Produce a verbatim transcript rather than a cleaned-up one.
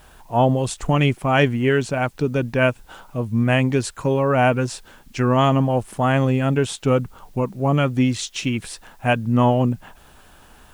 Almost twenty-five years after the death of Mangus Coloradus, Geronimo finally understood what one of these chiefs had known